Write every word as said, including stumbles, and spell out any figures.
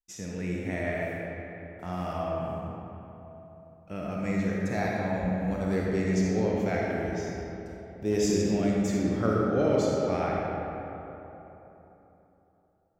recently had um, a, a major attack on one of their biggest oil factories. This is going to hurt oil supply.